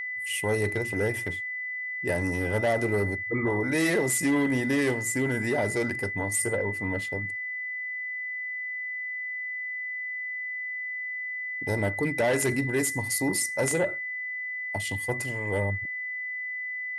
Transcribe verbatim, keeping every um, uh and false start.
شوية كده في الآخر. يعني غادة عادل وهي بتقول له ليه يا وصيوني ليه يا وصيوني، دي عايز أقول لك كانت مؤثرة أوي في المشهد ده. ده أنا كنت عايز أجيب ريس مخصوص أزرق عشان خاطر